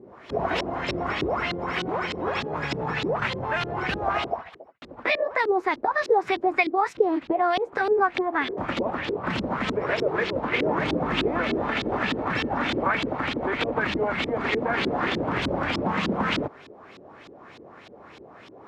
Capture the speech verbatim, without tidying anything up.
Derrotamos a todos los jefes del bosque, pero esto no acaba.